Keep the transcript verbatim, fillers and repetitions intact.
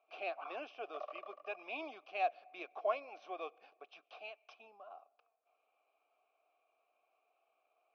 can't minister to those people. It doesn't mean you can't be acquaintance with those, but you can't team up.